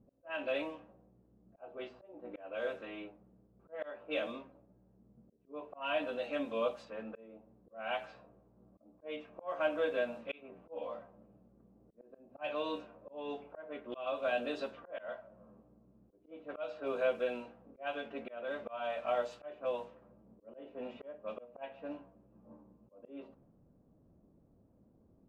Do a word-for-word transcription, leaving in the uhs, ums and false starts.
Standing as we sing together the prayer hymn that you will find in the hymn books in the racks on page four hundred eighty-four. It is entitled, O Perfect Love, and is a prayer which each of us who have been gathered together by our special relationship of affection for these